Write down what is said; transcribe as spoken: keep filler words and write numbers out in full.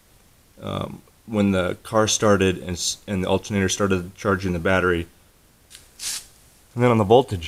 um, when the car started and, and the alternator started charging the battery. And then on the voltage